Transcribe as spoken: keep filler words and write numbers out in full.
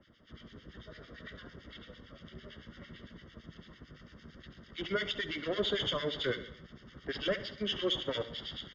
Ich möchte die große Chance des letzten Schlussworts